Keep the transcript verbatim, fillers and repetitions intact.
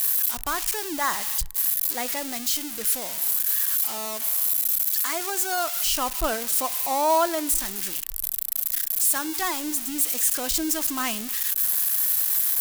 Apart from that, like I mentioned before, uh, I was a shopper for all and sundry. Sometimes these excursions of mine